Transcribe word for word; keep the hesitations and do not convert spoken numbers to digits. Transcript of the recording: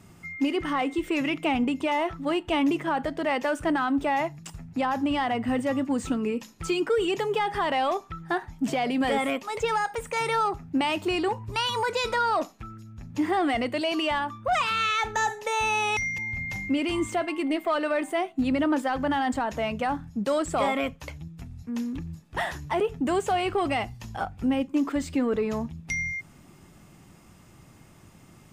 मेरे भाई की फेवरेट कैंडी क्या है? वो एक कैंडी खाता तो रहता है, उसका नाम क्या है? याद नहीं आ रहा है, घर जाके पूछ लूंगी। चिंकू ये तुम क्या खा रहे हो? हाँ जेली मल्स। मुझे वापस करो। मैं एक ले लूं? नहीं मुझे दो। हाँ मैंने तो ले लिया। मेरे इंस्टा पे कितने फॉलोअर्स हैं? ये मेरा मजाक बनाना चाहते हैं क्या? दो सौ। करेक्ट। अरे दो सौ एक हो गए। मैं इतनी खुश क्यों हो रही हूँ?